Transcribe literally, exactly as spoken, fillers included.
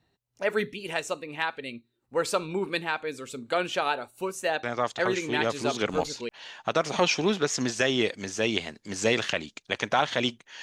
every beat has something happening where some movement happens or some gunshot, a footstep, everything matches up perfectly. هتعرف تحوش فلوس بس مش زي مش زي هنا، مش زي الخليج. لكن تعال الخليج